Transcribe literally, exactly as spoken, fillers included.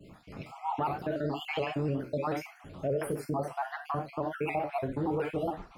Martin Martin Martin